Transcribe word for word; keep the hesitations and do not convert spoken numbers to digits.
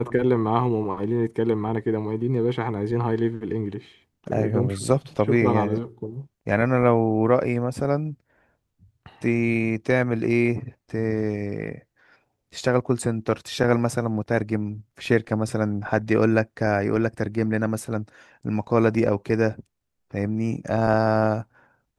اتكلم معاهم وهم قايلين يتكلم معانا كده، هم قايلين يا باشا احنا عايزين هاي ليفل انجلش. قلت ايوه لهم ش- بالظبط طبيعي شكرا على يعني. ذوقكم. يعني انا لو رأيي مثلا ت- تعمل ايه ت... تشتغل كول سنتر، تشتغل مثلا مترجم في شركة، مثلا حد يقول لك يقول لك ترجم لنا مثلا المقالة دي او كده، فاهمني؟ آه